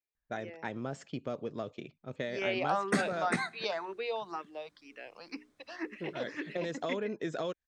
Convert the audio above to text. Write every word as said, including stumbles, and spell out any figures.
I Yeah. I must keep up with Loki, okay? Yeah, I yeah, must oh, keep look, up. like, yeah, well, we all love Loki, don't we? Right, and it's old and it's old